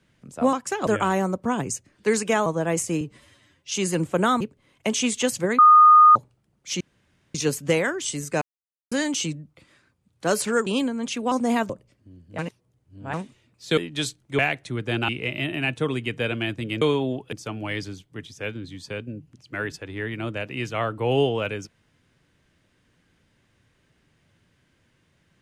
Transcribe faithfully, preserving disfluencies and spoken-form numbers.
So, walks out. Their yeah. eye on the prize. There's a gal that I see. She's in phenomenal, and she's just very. She's just there. She's got. And she does her routine, and then she walks. And they have. Mm-hmm. Well, so just go back to it then, and, and I totally get that. I mean, I think in, in some ways, as Richie said, as you said, and as Mary said here, you know, that is our goal. That is.